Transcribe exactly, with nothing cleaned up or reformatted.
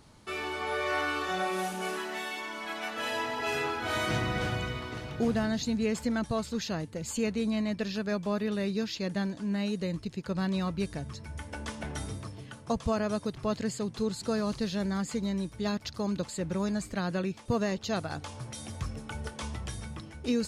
U današnjim vijestima poslušajte. Sjedinjene države oborile još jedan neidentifikovani objekat. Oporavak od potresa u Turskoj otežan naseljeni pljačkom dok se broj nastradalih povećava. I u